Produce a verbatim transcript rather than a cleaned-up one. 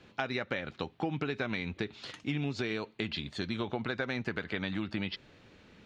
ha riaperto completamente il museo egizio. Dico completamente perché negli ultimi